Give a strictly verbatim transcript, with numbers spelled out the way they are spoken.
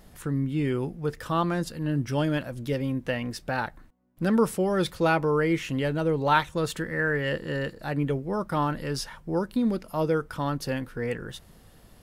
from you with comments and enjoyment of giving things back. Number four is collaboration. Yet another lackluster area I need to work on is working with other content creators.